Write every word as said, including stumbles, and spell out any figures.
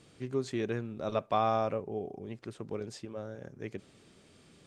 que consideren a la par o, o incluso por encima de, de que